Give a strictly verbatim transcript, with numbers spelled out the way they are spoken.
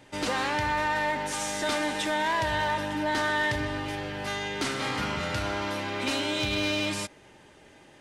That's on a draft line.